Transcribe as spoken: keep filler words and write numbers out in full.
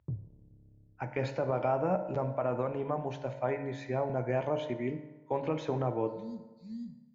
Aquesta vegada, l'emperador anima Mustafà a iniciar una guerra civil contra el seu nebot.